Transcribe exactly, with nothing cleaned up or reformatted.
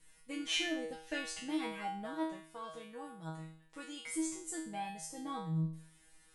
then surely the first man had neither father nor mother, for the existence of man is phenomenal.